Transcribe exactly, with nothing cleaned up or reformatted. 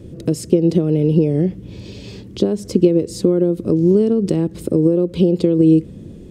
a skin tone in here, just to give it sort of a little depth, a little painterly